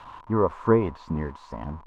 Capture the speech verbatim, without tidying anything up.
You're afraid, sneered Sam.